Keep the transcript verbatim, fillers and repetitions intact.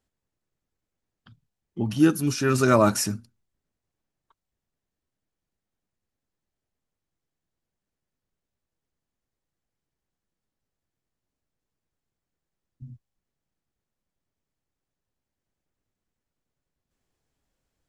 O Guia dos Mochileiros da Galáxia.